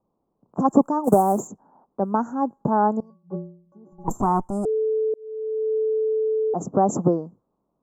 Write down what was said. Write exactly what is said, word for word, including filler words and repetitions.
Choa Chu Kang West, the Mahaprajna Expressway.